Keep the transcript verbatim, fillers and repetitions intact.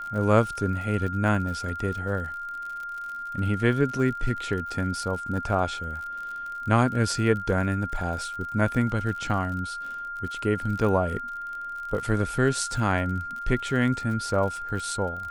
I loved and hated none as I did her. And he vividly pictured to himself Natasha, not as he had done in the past with nothing but her charms, which gave him delight, but for the first time picturing to himself her soul.